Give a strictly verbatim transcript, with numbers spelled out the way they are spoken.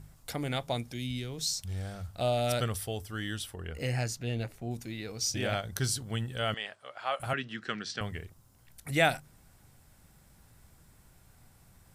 coming up on three years. Yeah, uh, it's been a full three years for you. It has been a full three years. Yeah, because yeah, when I mean, how how did you come to Stonegate? Yeah.